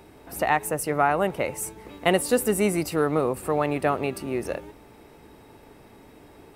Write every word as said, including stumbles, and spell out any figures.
to access your violin case, and it's just as easy to remove for when you don't need to use it.